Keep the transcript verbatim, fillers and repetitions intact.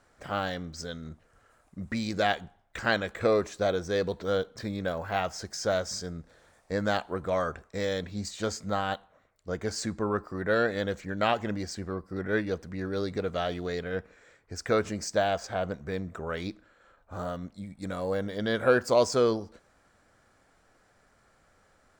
times and be that kind of coach that is able to, to you know, have success in in that regard. And he's just not like a super recruiter. And if you're not going to be a super recruiter, you have to be a really good evaluator. His coaching staffs haven't been great. Um, you you know, and, and it hurts also